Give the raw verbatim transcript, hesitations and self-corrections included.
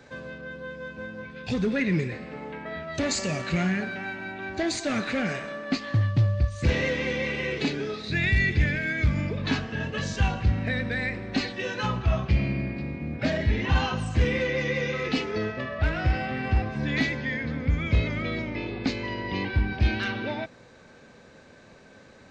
Hold on, wait a minute. Don't start crying. Don't start crying. See you, see you after the show. Hey, man, if you don't go, baby, I'll see you. I'll see you. I won't.